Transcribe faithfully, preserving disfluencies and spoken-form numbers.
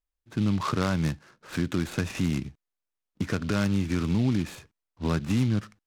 в храме Святой Софии. И когда они вернулись, Владимир